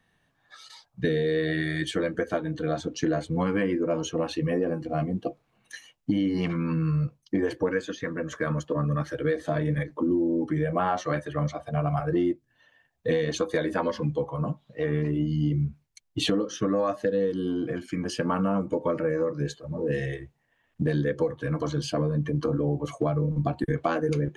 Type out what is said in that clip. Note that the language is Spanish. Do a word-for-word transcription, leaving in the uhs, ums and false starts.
De, suele empezar entre las ocho y las nueve y dura dos horas y media el entrenamiento. Y, y después de eso siempre nos quedamos tomando una cerveza ahí en el club y demás, o a veces vamos a cenar a Madrid, eh, socializamos un poco, ¿no? Eh, y, y suelo, suelo hacer el, el fin de semana un poco alrededor de esto, ¿no? De, del deporte, ¿no? Pues el sábado intento luego pues, jugar un partido de pádel o de